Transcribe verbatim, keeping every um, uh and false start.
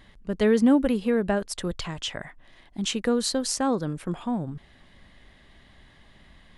but there is nobody hereabouts to attach her, and she goes so seldom from home.